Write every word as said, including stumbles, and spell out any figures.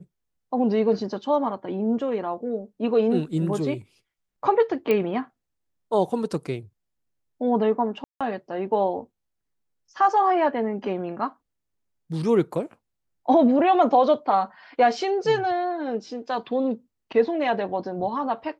아, 근데 이건 진짜 처음 알았다. 인조이라고? 이거 인, 응, 뭐지? 인조이. 컴퓨터 게임이야? 어, 컴퓨터 게임. 어, 나 이거 한번 쳐봐야겠다. 이거 사서 해야 되는 게임인가? 무료일걸? 어, 무료면 더 좋다. 야, 응. 심지는 진짜 돈 계속 내야 되거든. 뭐 하나 팩